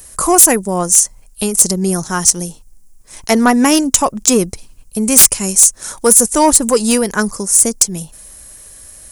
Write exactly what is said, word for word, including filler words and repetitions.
"Course I was," answered Emile heartily. "And my main top jib, in this case, was the thought of what you and Uncle said to me."